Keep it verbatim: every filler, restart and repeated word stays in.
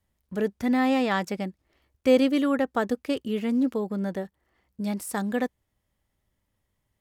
വൃദ്ധനായ യാചകൻ തെരുവിലൂടെ പതുക്കെ ഇഴഞ്ഞുപോകുന്നത് ഞാൻ സങ്കട